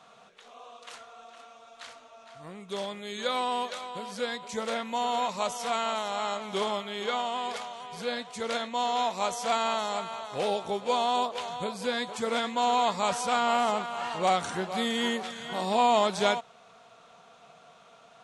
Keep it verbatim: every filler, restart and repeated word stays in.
دنیا ذکر ما حسن، دنیا ذکر ما حسن، عقبا ذکر ما حسن، وقتی حاجت